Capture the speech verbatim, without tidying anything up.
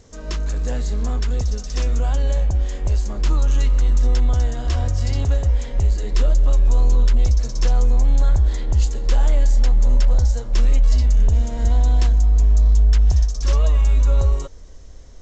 Когда зима придет в феврале, я смогу жить, не думая о тебе. И зайдет по полудни, когда луна, лишь тогда я смогу позабыть тебя. Твои голос